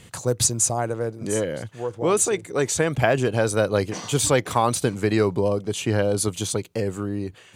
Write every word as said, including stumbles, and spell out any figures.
clips inside of it. And yeah, it's, it's worthwhile. Well, it's like like Sam Padgett has that like just like constant video blog that she has of just like every